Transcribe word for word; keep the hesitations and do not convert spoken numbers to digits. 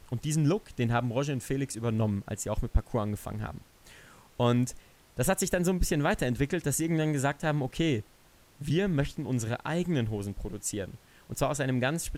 Und diesen Look, den haben Roger und Felix übernommen, als sie auch mit Parkour angefangen haben. Und das hat sich dann so ein bisschen weiterentwickelt, dass sie irgendwann gesagt haben, okay, wir möchten unsere eigenen Hosen produzieren. Und zwar aus einem ganz